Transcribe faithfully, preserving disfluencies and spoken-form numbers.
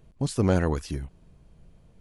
What's the matter with you?